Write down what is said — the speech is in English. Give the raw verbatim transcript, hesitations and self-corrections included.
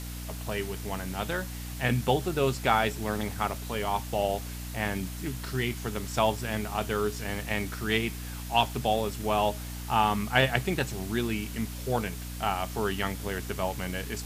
play with one another. And both of those guys learning how to play off ball and create for themselves and others, and, and create off the ball as well. Um, I, I think that's really important uh, for a young player's development,